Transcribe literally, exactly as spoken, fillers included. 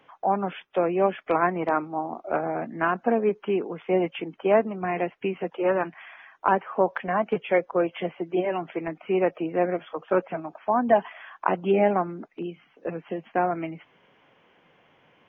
Ono što još planiramo napraviti u sljedećim tjednima je raspisati jedan ad hoc natječaj koji će se dijelom financirati iz Europskog socijalnog fonda, a dijelom iz sredstava ministarstva